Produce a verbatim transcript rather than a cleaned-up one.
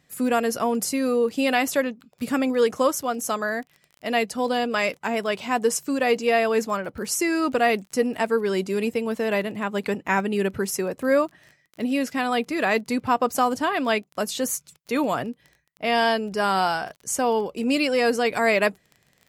food on his own too. He and I started becoming really close one summer, and I told him I, I like had this food idea I always wanted to pursue, but I didn't ever really do anything with it. I didn't have like an avenue to pursue it through. And he was kind of like, dude, I do pop-ups all the time. Like, let's just do one. And uh, so immediately I was like, all right, I've